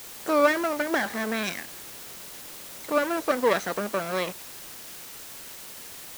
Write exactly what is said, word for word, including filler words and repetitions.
กูว่ามึงต้องบอกพ่อแม่กูว่ามึงควรบวชสาวตรงๆเลย